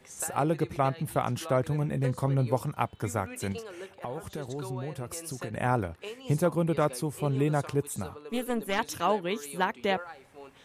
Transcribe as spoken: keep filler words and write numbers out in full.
dass alle geplanten Veranstaltungen in den kommenden Wochen abgesagt sind. Auch der Rosenmontagszug in Erle. Hintergründe dazu von Lena Klitzner. Wir sind sehr traurig, sagt der